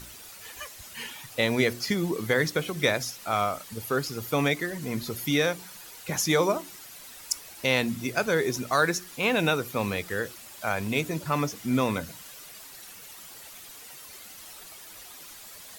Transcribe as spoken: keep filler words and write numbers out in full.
And we have two very special guests. Uh, the first is a filmmaker named Sofia Cacciola, and the other is an artist and another filmmaker, uh, Nathan Thomas Milner.